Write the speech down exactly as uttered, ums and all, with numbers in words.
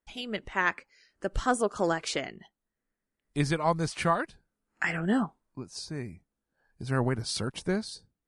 Entertainment Pack, the puzzle collection. Is it on this chart? I don't know. Let's see. Is there a way to search this?